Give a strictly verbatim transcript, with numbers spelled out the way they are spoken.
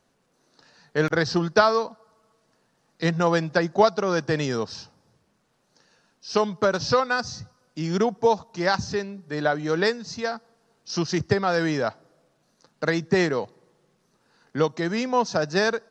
El resultado es noventa y cuatro detenidos. Son personas y grupos que hacen de la violencia su sistema de vida. Reitero, lo que vimos ayer